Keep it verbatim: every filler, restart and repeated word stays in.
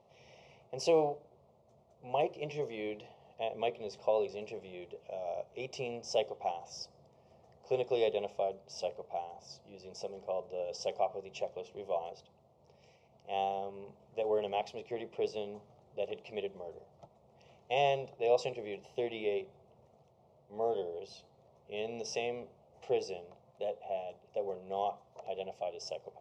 And so Mike interviewed, uh, Mike and his colleagues interviewed uh, eighteen psychopaths, clinically identified psychopaths, using something called the Psychopathy Checklist Revised, um, that were in a maximum security prison that had committed murder. And they also interviewed thirty-eight murderers in the same prison that had that were not identified as psychopaths.